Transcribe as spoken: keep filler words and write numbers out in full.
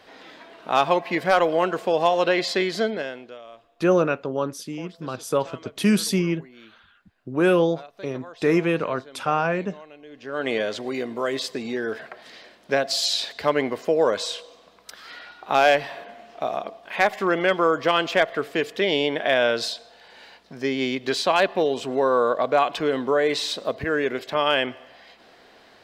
I hope you've had a wonderful holiday season. And uh, Dylan at the one seed, myself at the two seed, Will and David are tied. On a new journey as we embrace the year that's coming before us. I uh, have to remember John chapter fifteen as the disciples were about to embrace a period of time